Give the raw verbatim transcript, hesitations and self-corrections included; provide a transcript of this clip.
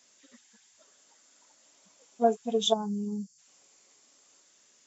воздержание